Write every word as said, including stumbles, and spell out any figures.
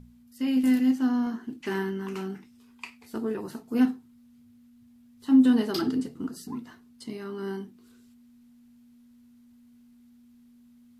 세일을 해서 일단 한번 써보려고 샀고요. 참존에서 만든 제품 같습니다. 제형은